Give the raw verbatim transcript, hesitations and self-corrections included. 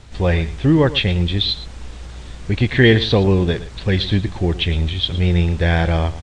play through our changes. We could create a solo that plays through the chord changes, meaning that uh,